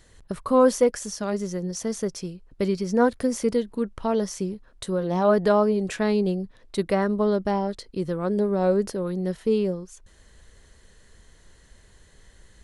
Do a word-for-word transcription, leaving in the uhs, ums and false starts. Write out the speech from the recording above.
Of course, exercise is a necessity, but it is not considered good policy to allow a dog in training to gambol about either on the roads or in the fields.